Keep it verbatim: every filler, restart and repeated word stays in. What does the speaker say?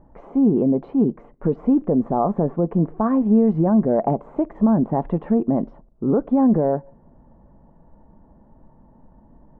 C in the cheeks perceived themselves as looking five years younger at six months after treatment. Look younger.